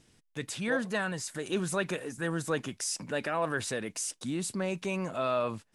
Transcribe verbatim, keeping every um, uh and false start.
The tears down his face. It was like a, there was like ex, like Oliver said, excuse making of